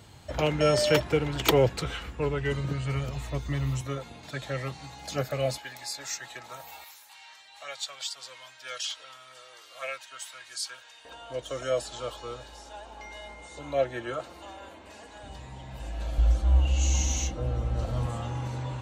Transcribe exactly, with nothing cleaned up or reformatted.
Ambiyans renklerimizi çoğalttık. Burada görüldüğü üzere offroad menümüzde teker referans bilgisi şu şekilde. Araç çalıştığı zaman diğer e, hararet göstergesi, motor yağ sıcaklığı, bunlar geliyor.